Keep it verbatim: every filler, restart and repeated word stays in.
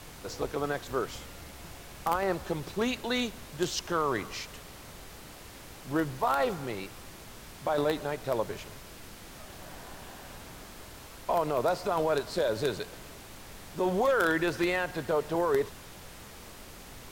Let's look at the next verse. I am completely discouraged. Revive me by late night television. Oh no, that's not what it says, is it? The Word is the antidote to worry.